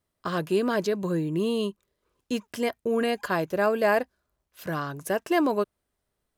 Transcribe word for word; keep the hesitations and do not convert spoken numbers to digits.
आगे म्हाजे भयणी, इतलें उणें खायत रावल्यार फ्राक जातलें मगो.